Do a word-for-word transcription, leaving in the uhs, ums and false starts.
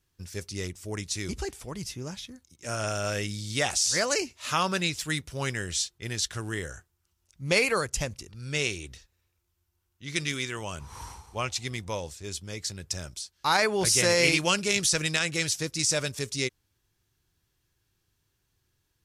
fifty-eight, forty-two. He played forty-two last year? Uh, yes. Really? How many three-pointers in his career? Made or attempted? Made. You can do either one. Why don't you give me both, his makes and attempts? I will Again, say... eighty-one games, seventy-nine games, fifty-seven, fifty-eight.